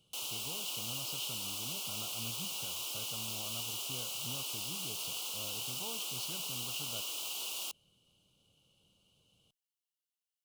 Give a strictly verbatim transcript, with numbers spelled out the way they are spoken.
иголочка, но она совершенно незаметна, она, она гибкая, поэтому она в руке гнется и двигается. Эта иголочка и сверху небольшой датчик.